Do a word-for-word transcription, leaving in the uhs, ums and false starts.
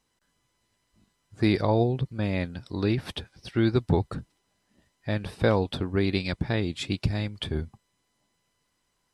The old man leafed through the book, and fell to reading a page he came to.